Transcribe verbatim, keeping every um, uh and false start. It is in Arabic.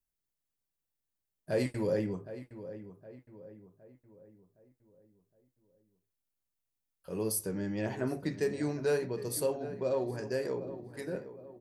ايوه ايوه ايوه ايوه ايوه ايوه ايوه ايوه ايوه ايوه ايوه. خلاص تمام، يعني احنا ممكن تاني يوم ده يبقى تسوق بقى وهدايا وكده.